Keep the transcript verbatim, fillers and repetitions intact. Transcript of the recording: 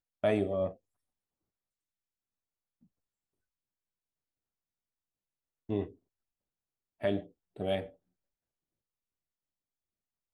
ايوه. مم. حلو تمام.